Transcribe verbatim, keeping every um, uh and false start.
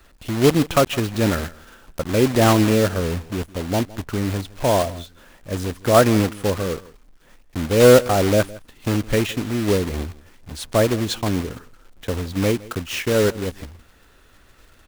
He wouldn't touch his dinner, but lay down near her with the lump between his paws, as if guarding it for her. And there I left him patiently waiting, in spite of his hunger, till his mate could share it with him.